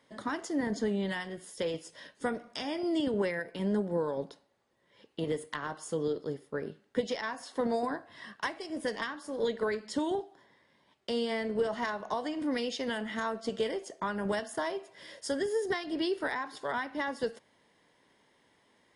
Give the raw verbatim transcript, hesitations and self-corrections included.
the continental United States from anywhere in the world, it is absolutely free. Could you ask for more? I think it's an absolutely great tool, and we'll have all the information on how to get it on a website. So this is Maggie B for Apps for iPads with